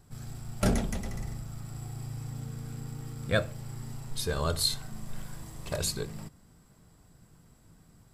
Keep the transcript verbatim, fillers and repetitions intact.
Yep. So let's test it.